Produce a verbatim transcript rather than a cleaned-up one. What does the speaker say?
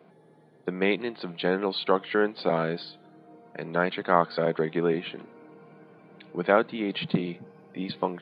the maintenance of genital structure and size, and nitric oxide regulation. Without D H T, these functions